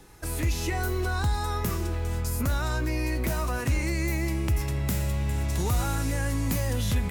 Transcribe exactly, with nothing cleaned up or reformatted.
Священном с нами говорит, пламя не сжигает.